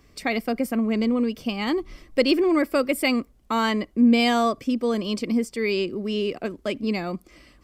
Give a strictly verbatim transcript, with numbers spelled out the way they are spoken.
try to focus on women when we can. But even when we're focusing on male people in ancient history, we are like, you know,